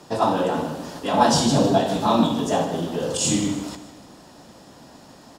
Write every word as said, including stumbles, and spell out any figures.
开放了两两万七千五百平方米的这样的一个区域。